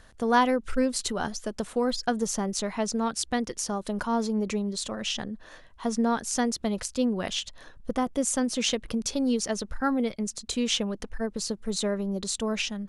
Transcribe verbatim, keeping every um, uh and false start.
The latter proves to us that the force of the censor has not spent itself in causing the dream distortion, has not since been extinguished, but that this censorship continues as a permanent institution with the purpose of preserving the distortion.